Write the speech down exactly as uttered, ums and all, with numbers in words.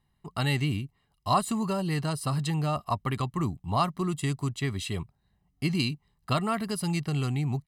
అనేది ఆసువుగా లేదా సహజంగా అప్పటికప్పుడు మార్పులు చేకూర్చే విషయం, ఇది కర్ణాటక సంగీతంలోని ముఖ్య.